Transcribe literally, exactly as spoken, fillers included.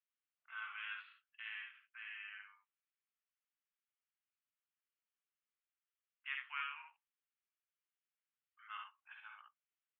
A ver, este, ¿qué juego? No, ese no.